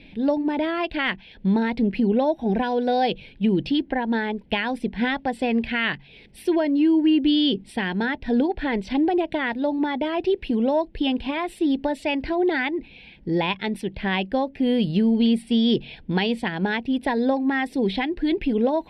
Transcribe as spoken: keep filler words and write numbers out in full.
ลงมาได้ค่ะมาถึงผิวโลกของเราเลยอยู่ที่ประมาณ เก้าสิบห้าเปอร์เซ็นต์ ค่ะส่วน ยู วี บี สามารถทะลุผ่านชั้นบรรยากาศลงมาได้ที่ผิวโลกเพียงแค่ สี่เปอร์เซ็นต์ เท่านั้นและอันสุดท้ายก็คือ ยู วี ซี ไม่สามารถที่จะลงมาสู่ชั้นพื้นผิวโลก